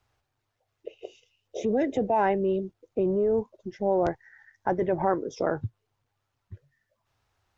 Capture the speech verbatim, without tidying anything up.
She went to buy me a new controller at the department store.